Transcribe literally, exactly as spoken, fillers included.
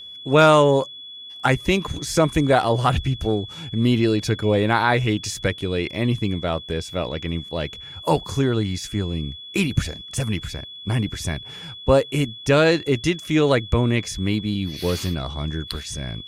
Well, I think something that a lot of people immediately took away, and I, I hate to speculate anything about this, about like any like, oh, clearly he's feeling eighty percent, seventy percent, ninety percent. But it does, it did feel like Bo Nix maybe wasn't one hundred percent.